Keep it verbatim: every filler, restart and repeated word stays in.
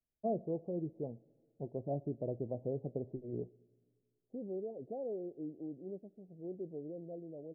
Ah, eso fue edición. O cosas así para que pase desapercibido. Sí, podría, claro, y- y uno se hace esa pregunta y podrían darle una vuelta.